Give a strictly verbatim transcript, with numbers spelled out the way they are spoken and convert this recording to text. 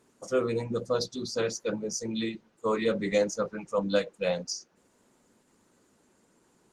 After winning the first two sets convincingly, Coria began suffering from leg cramps.